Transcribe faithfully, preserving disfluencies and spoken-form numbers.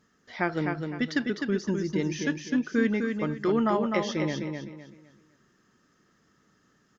Herren, Herren, bitte begrüßen Sie den Schützenkönig von Donaueschingen.